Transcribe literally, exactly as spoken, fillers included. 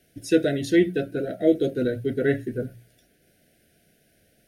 Seda nii sõitjatele, autodele kui ka rehvidele.